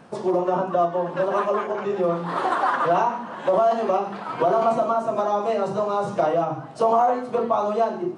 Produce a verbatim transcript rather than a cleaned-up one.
Kulang na handa ko. Nakakalungkot din yun. Diba? Diba nyo ba? Walang masama sa marami as long as kaya. So ang R H Bell, paano yan?